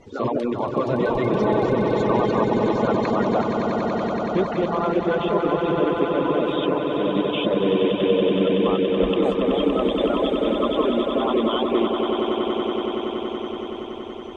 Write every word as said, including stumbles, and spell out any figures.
Siamo in qualcosa di attenzione, sono stati saltati. Perché non avete lasciato la vostra permesso di lasciare gli animali? Perché non solo gli strani, ma anche